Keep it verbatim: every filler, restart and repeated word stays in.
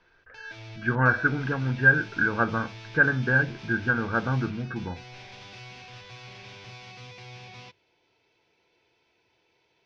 Durant la Seconde Guerre mondiale, le rabbin Kallenberg devient le rabbin de Montauban.